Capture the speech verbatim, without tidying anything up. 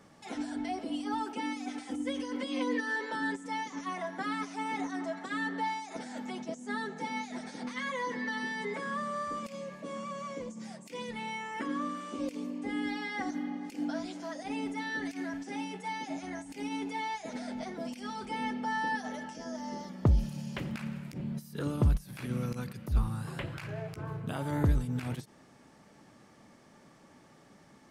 Maybe you'll get sick of being a monster out of my head, under my bed. Think you're something out of my nightmares, standing right there. But if I lay down and I play dead and I stay dead, then will you get bored of killing me? Silhouettes of you are like a taunt. Never really noticed.